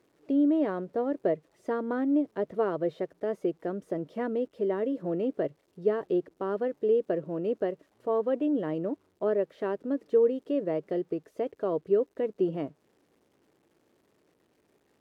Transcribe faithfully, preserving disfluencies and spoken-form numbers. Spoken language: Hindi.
टीमें आमतौर पर सामान्य अथवा आवश्यकता से कम संख्या में खिलाड़ी होने पर या एक पावर प्ले पर होने पर फॉरवर्डिंग लाइनों और रक्षात्मक जोड़ी के वैकल्पिक सेट का उपयोग करती हैं।